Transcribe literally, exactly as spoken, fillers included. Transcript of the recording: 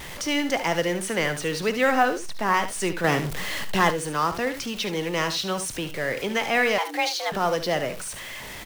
Tune to Evidence and Answers with your host, Pat Sukren. Pat is an author, teacher, and international speaker in the area of Christian apologetics.